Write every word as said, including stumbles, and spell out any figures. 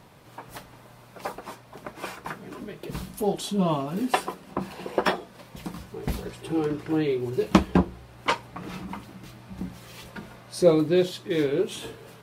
I'm going to make it full size. My first time playing with it. So this is